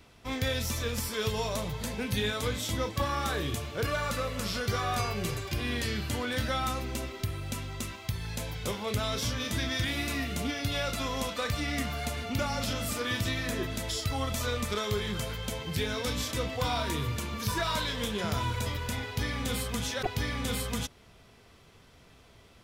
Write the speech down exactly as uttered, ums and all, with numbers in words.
Вместе свело, девочка пай, рядом жиган и хулиган. В нашей Твери нету таких, даже среди шкур центровых. Девочка пай, взяли меня, ты не скучай, ты не скучай.